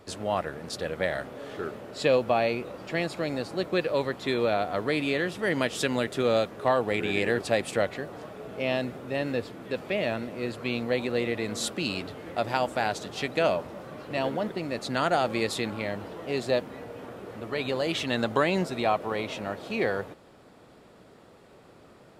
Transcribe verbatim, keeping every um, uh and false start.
is water instead of air. Sure. So by transferring this liquid over to a, a radiator, it's very much similar to a car radiator type structure, and then this, the fan is being regulated in speed of how fast it should go. Now, one thing that's not obvious in here is that the regulation and the brains of the operation are here.